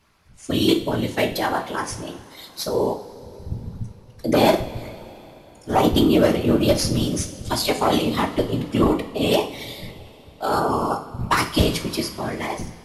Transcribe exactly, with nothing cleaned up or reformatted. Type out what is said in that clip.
fully qualified Java class name. So there, writing your U D Fs means, first of all, you have to include a uh, package which is called as